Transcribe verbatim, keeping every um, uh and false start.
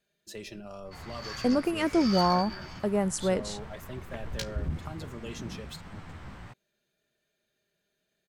Of love and looking at the wall against so which I think that there are tons of relationships